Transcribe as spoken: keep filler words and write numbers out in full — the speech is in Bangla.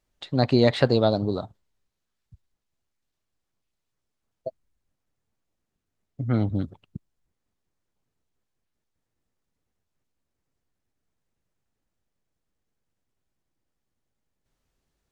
নাকি একসাথে বাগানগুলা? হুম হুম।